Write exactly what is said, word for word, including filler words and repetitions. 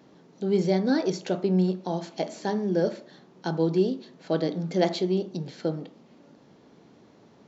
Louisiana IS dropping Me off At Sunlove Abode For The Intellectually Infirmed